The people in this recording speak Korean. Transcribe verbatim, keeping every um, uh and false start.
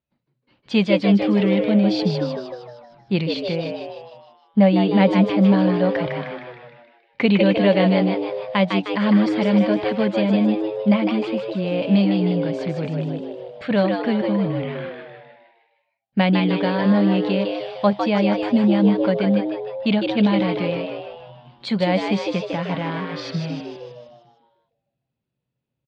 제자 중 둘을 보내시며 이르시되 너희 맞은편 마을로 가라. 그리로 들어가면 아직 아무 사람도 타보지 않은 나귀 새끼에 매여 있는 것을 보리니 풀어 끌고 오너라. 만일 누가 너희에게 어찌하여 푸느냐 묻거든 이렇게 말하되 주가 쓰시겠다 하라 하시매